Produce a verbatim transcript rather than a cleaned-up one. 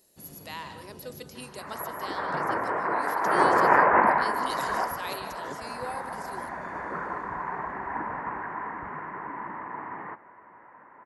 This is bad. Like, I'm so fatigued. I must have failed. It's like, are you fatigued? Is this what society tells you you are? Because you